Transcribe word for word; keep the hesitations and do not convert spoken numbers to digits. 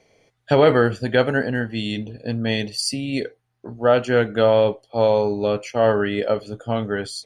However, the governor intervened and made C. Rajagopalachari of the Congress